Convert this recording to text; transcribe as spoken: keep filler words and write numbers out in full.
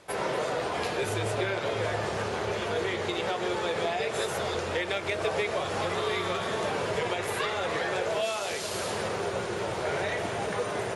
This is good, okay. Right here, can you help me with my bags? This one. Hey, no, get the big one. Get the big one. You're my son. You're my boy.